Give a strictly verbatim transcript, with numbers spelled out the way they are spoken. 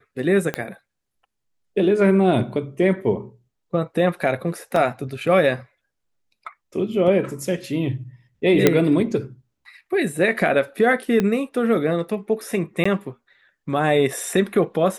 Beleza, cara? Beleza, Renan? Quanto tempo? Quanto tempo, cara? Como que você tá? Tudo jóia? Tudo jóia, tudo certinho. E aí, E aí? jogando muito? Pois é, cara. Pior que nem tô jogando, tô um pouco sem tempo, mas sempre que eu posso